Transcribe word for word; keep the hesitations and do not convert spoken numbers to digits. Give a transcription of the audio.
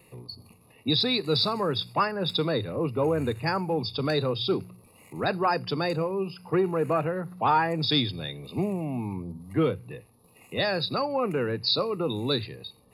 You see, the summer's finest tomatoes go into Campbell's tomato soup. Red-ripe tomatoes, creamery butter, fine seasonings. Mmm, good. Yes, no wonder it's so delicious.